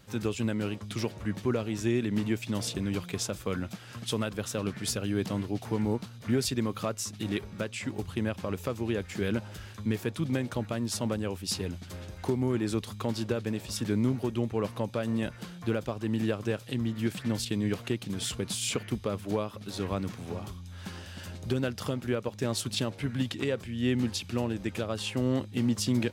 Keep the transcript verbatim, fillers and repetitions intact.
Dans une Amérique toujours plus polarisée, les milieux financiers new-yorkais s'affolent. Son adversaire le plus sérieux est Andrew Cuomo, lui aussi démocrate. Il est battu aux primaires par le favori actuel, mais fait tout de même campagne sans bannière officielle. Cuomo et les autres candidats bénéficient de nombreux dons pour leur campagne de la part des milliardaires et milieux financiers new-yorkais qui ne souhaitent surtout pas voir The Run au pouvoir. Donald Trump lui a apporté un soutien public et appuyé, multipliant les déclarations et meetings